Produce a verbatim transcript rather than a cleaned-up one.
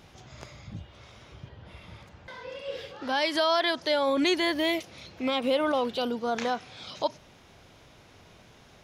Guys और उत्ते on नहीं दे दे मैं फिर व्लॉग चालू कर लिया।